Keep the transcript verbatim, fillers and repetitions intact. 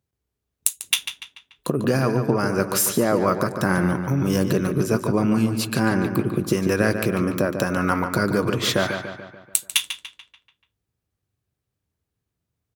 Kuruga aha bw'okubanza kusya Rwakataano omuyaga niguza kuba mwingi kandi guri kugyendera aha kilomita ataano na mukaaga buri shaaha.